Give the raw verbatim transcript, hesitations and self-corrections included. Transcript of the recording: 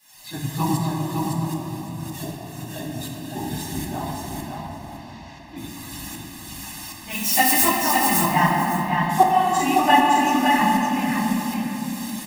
내시간을 속도가 됩니다. 폭염주의보가 주의보가